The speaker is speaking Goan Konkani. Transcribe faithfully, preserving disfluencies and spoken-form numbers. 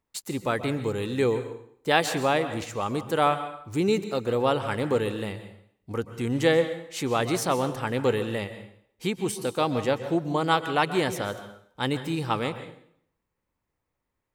त्रिपाटीन बरयल्ल्यो, त्या शिवाय विश्वामित्रा विनीत अग्रवाल हाणें बरयल्लें, मृत्युंजय शिवाजी सावंत हाणें बरयल्लें हीं पुस्तकां म्हज्या खूब मनाक लागीं आसात आनी तीं हांवें